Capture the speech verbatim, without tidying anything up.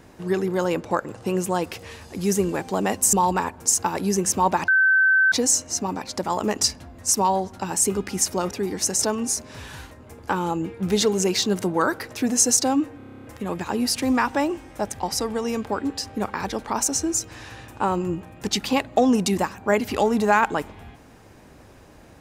Really, really important. Things like using whip limits, small mats, uh, using small batches, small batch development, small uh, single piece flow through your systems, um, visualization of the work through the system, you know, value stream mapping, that's also really important, you know, agile processes. Um, but you can't only do that, right? If you only do that, like,